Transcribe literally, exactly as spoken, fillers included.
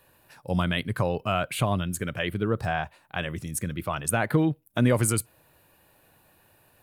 or my mate Nicole, uh, Shannon's going to pay for the repair and everything's going to be fine. Is that cool? And the officer's